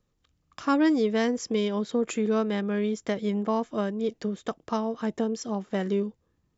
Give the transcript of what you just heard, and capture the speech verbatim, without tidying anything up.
current events may also trigger memories that involve a need to stockpile items of value